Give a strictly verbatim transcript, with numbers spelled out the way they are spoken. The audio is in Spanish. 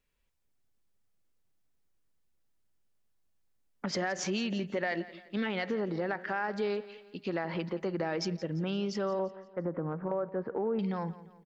O sea, sí, literal. Imagínate salir a la calle y que la gente te grabe sin permiso, que te tome fotos. Uy, no.